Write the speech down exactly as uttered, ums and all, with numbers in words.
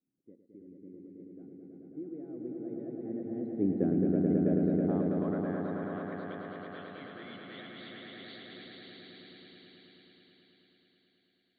Here we are a week later, and it has been done.